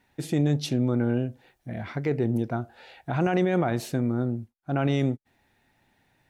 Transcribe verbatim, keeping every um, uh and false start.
수 있는 질문을 하게 됩니다. 하나님의 말씀은 하나님